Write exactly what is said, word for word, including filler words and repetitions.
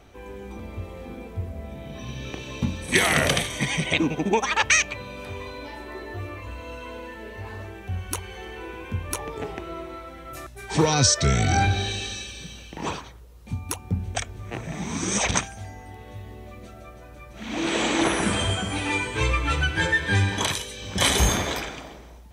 Frosting.